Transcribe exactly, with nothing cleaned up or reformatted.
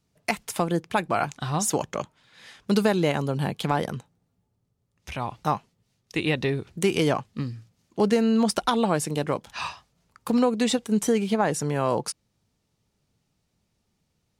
ett favoritplagg bara. Aha. Svårt då. Men då väljer jag ändå den här kavajen. Bra. Ja. Det är du. Det är jag. Mm. Och den måste alla ha i sin garderob. Kommer du ihåg, du köpte en tigerkavaj som jag också...